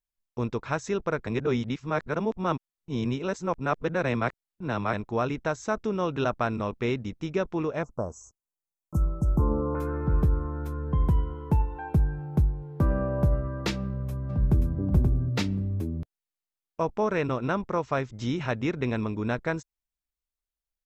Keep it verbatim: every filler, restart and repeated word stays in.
Untuk hasil perekengedoi divmak remuk mam, ini lesnop nap bedaremak, namaan kualitas seribu delapan puluh p di tiga puluh F P S. Oppo Reno enam Pro lima G hadir dengan menggunakan